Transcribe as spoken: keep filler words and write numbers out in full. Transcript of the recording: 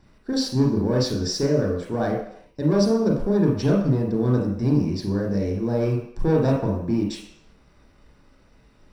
Chris knew the voice of the sailor was right, and was on the point of jumping into one of the dinghies where they lay pulled up on the beach.